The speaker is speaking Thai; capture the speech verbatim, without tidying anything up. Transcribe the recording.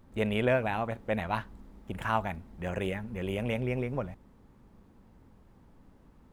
เย็นนี้เลิกแล้วไปไปไหนวะกินข้าวกันเดี๋ยวเลี้ยงเดี๋ยวเลี้ยงเลี้ยงเลี้ยงเลี้ยงหมดเลย